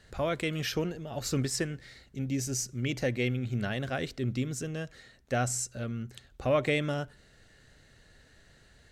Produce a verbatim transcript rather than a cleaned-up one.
Power Gaming schon immer auch so ein bisschen in dieses Metagaming hineinreicht, in dem Sinne, dass ähm, Power Gamer